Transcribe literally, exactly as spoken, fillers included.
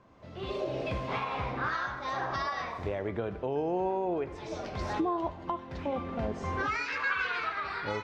It's an octopus. Very good. Oh, it's a small octopus.